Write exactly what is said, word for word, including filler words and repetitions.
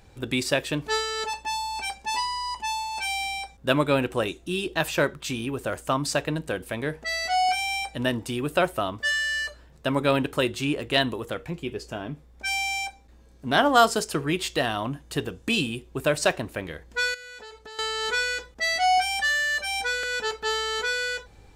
the B section. Then we're going to play E, F sharp, G with our thumb, second and third finger, and then D with our thumb. Then we're going to play G again, but with our pinky this time. And that allows us to reach down to the B with our second finger.